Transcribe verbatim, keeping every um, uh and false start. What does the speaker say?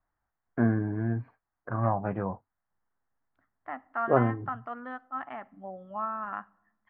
อืมต้องลองไปดูแต่ตอนส่วนแรกตอนต้นเลือกก็แอบงงว่า